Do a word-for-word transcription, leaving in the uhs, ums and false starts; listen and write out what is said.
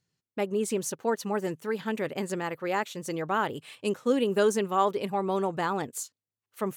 Magnesium supports more than three hundred enzymatic reactions in your body, including those involved in hormonal balance. From